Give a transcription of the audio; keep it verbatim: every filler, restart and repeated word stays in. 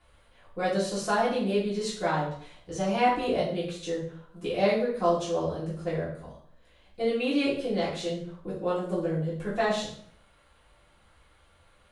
where the society may be described as a happy admixture of the agricultural and the clerical, in immediate connection with one of the learned profession.